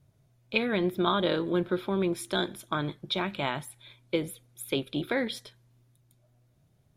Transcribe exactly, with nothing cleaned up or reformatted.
Aaron's motto when performing stunts on "Jackass" is "Safety first!